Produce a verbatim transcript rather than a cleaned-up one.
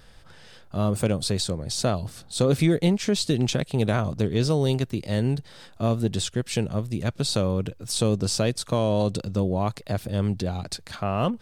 Um, if I don't say so myself. So if you're interested in checking it out, there is a link at the end of the description of the episode. So the site's called the walk f m dot com.